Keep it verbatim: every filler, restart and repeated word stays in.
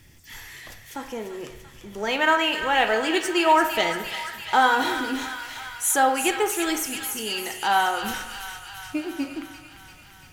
Fucking blame it on the, whatever, leave it to the orphan. Um, so we get this really sweet scene of